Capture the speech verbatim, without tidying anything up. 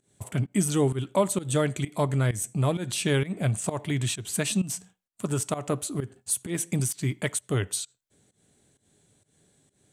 and ISRO will also jointly organize knowledge sharing and thought leadership sessions for the startups with space industry experts.